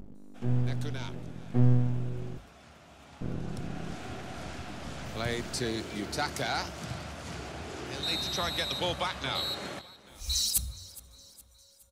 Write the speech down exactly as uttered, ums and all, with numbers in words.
Nekuna. Played to Yutaka. He'll need to try and get the ball back now.